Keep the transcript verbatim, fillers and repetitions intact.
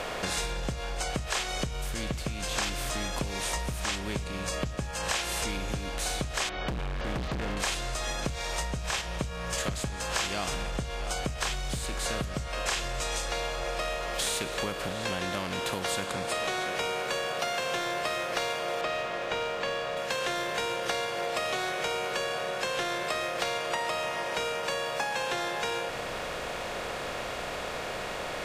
Free T G, free golf, free wiki, free hoops, free rims. Trust me, y'all. Six seven. Sick weapon, man down in twelve seconds.